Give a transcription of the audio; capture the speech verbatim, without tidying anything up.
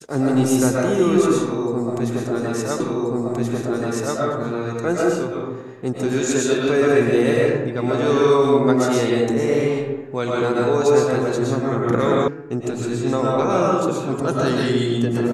administrativos, con, pues, contra el Estado, con, pues, contra el Estado, contra la de tránsito. Entonces usted se puede defender, digamos yo un accidente o alguna cosa, entonces es un robo. Entonces un abogado se lo contrata y intenta